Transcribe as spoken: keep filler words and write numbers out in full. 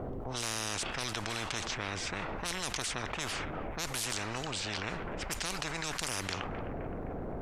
Una spalla bună infecțioasă, aproximativ opt zile, nouă zile, spitalul devine operabil.